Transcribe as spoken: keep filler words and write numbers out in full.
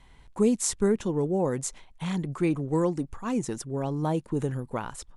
Great spiritual rewards and great worldly prizes were alike within her grasp.